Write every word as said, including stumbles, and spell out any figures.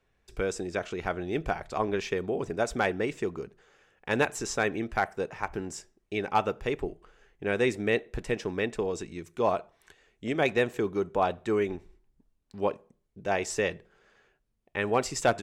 person is actually having an impact. I'm going to share more with him. That's made me feel good. And that's the same impact that happens in other people. You know, these men- potential mentors that you've got, you make them feel good by doing what they said. And once you start